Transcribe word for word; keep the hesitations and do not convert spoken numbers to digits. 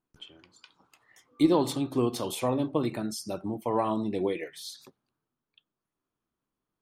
It also includes Australian pelicans that move around in the waters.